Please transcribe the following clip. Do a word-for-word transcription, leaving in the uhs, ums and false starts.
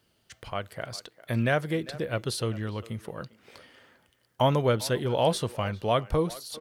podcast and navigate to the episode you're looking for. On the website, you'll also find blog posts,